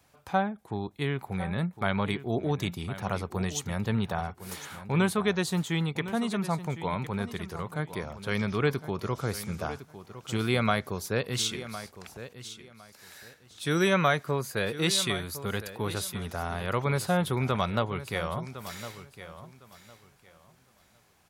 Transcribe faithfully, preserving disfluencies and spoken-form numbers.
팔구일공에는 말머리 오오디디 달아서 보내주시면 됩니다. 오늘 소개되신 주인님께 편의점 상품권 보내드리도록 할게요. 저희는 노래 듣고 오도록 하겠습니다. 줄리아 마이클스의 Issues. 줄리아 마이클스의 Issues 노래 듣고 오셨습니다. 여러분의 사연 조금 더 만나볼게요.